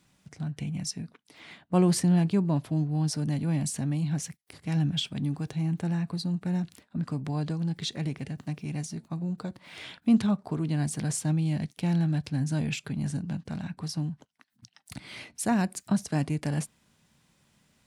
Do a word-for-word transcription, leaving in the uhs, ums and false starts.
tényezők. Valószínűleg jobban fogunk vonzódni egy olyan személyhez, kellemes vagy nyugodt helyen találkozunk vele, amikor boldognak és elégedetnek érezzük magunkat, mint ha akkor ugyanezzel a személlyel egy kellemetlen, zajos környezetben találkozunk. Sartre azt feltételezte,